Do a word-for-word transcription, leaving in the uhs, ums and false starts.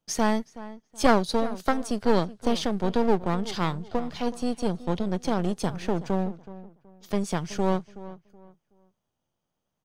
三、教宗方济各在圣伯多禄广场公开接见活动的教理讲授中分享说，